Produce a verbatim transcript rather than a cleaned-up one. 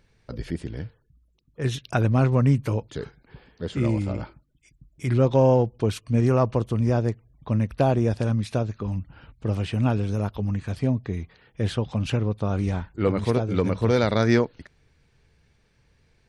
Es difícil, ¿eh? Es además bonito. Sí, es una y, gozada. Y luego pues me dio la oportunidad de conectar y hacer amistad con profesionales de la comunicación, que eso conservo todavía. Lo mejor, lo mejor de la radio